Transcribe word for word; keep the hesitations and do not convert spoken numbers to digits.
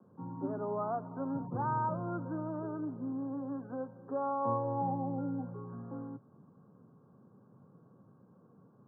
It wasn't thousand years ago.